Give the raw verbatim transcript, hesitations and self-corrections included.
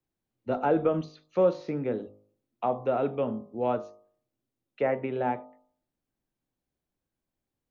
The album's first single of the album was Cadillac